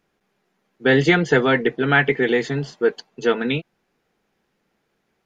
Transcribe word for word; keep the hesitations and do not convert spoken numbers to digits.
Belgium severed diplomatic relations with Germany.